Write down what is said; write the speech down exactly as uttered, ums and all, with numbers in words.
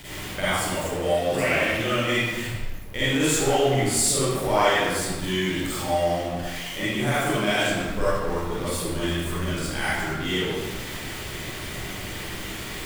bouncing off the walls. Right. You know what I mean? In this role, he was so quiet and subdued and calm. And you have to imagine the prep work that must have been for him as an actor to be able to